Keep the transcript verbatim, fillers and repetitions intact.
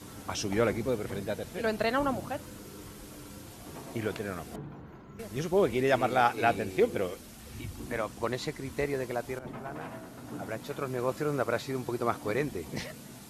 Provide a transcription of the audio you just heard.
Ha subido al equipo de preferente a tercero. Lo entrena una mujer. Y lo entrena una mujer. Yo supongo que quiere llamar la, la atención, pero... Y, pero con ese criterio de que la Tierra es plana, habrá hecho otros negocios donde habrá sido un poquito más coherente.